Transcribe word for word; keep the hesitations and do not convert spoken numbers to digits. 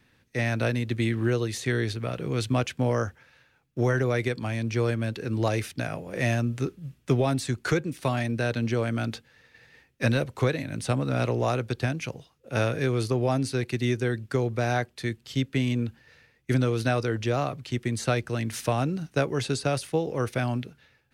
and I need to be really serious about it. It was much more, where do I get my enjoyment in life now? And the, the ones who couldn't find that enjoyment ended up quitting, and some of them had a lot of potential. Uh, it was the ones that could either go back to keeping, even though it was now their job, keeping cycling fun, that were successful, or found